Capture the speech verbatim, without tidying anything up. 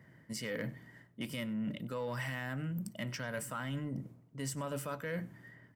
here. You can go ham and try to find this motherfucker.